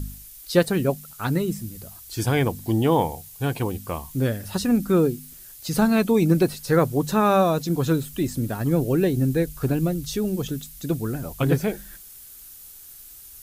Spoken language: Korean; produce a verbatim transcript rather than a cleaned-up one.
지하철역 안에 있습니다. 지상엔 없군요. 생각해보니까. 네. 사실은 그 지상에도 있는데 제가 못 찾은 것일 수도 있습니다. 아니면 원래 있는데 그날만 치운 것일지도 몰라요. 아니, 생...